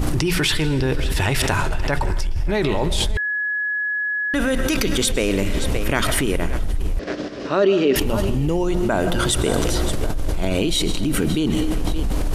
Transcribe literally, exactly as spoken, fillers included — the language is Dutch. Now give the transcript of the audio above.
Die verschillende vijf talen. Daar komt hij. Nederlands. Zullen we tikkertje spelen? Vraagt Vera. Harry heeft nog nooit buiten gespeeld. Hij zit liever binnen.